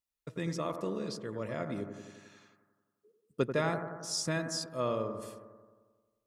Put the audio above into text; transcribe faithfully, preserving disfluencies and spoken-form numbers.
things off the list or what have you. But that sense of